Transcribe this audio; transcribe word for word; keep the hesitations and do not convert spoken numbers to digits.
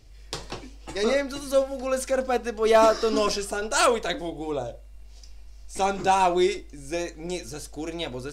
Ja nie wiem, co to są w ogóle skarpety, bo ja to noszę sandały tak w ogóle. Sandały ze... nie, ze skóry nie, bo ze